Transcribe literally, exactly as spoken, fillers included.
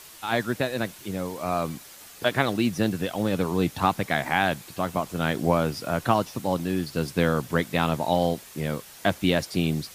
I agree with that. And, I, you know, um, that kind of leads into the only other really topic I had to talk about tonight was uh, College Football News does their breakdown of all, you know, F B S teams